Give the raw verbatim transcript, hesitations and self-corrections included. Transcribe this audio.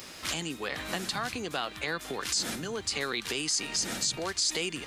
anywhere. I'm talking about airports, military bases, sports stadiums,